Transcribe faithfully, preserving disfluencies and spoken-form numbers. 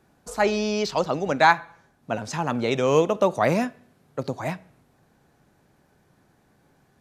xay sỏi thận của mình ra. Mà làm sao làm vậy được, doctor khỏe. Doctor khỏe.